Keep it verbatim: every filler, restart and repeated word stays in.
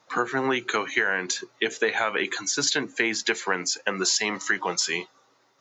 perfectly coherent if they have a consistent phase difference and the same frequency.